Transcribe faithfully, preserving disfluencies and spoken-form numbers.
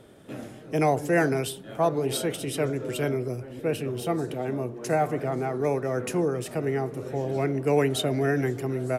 In all fairness, probably sixty, seventy percent of the, especially in the summertime, of traffic on that road are tourists coming out the four oh one, going somewhere and then coming back.